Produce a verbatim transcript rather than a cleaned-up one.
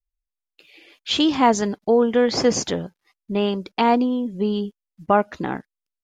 She has an older sister named Annie V. Berkner.